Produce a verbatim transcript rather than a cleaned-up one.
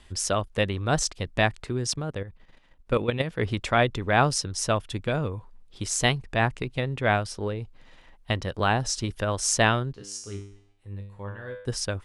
himself that he must get back to his mother, but whenever he tried to rouse himself to go, he sank back again drowsily, and at last he fell sound asleep in the corner of the sofa.